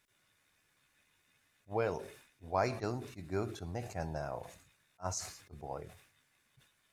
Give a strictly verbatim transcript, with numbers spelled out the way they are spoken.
“Well, why don't you go to Mecca now?” asked the boy.